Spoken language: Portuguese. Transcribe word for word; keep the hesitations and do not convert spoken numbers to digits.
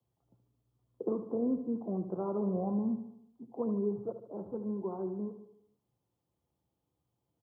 Eu tenho que encontrar um homem que conheça essa linguagem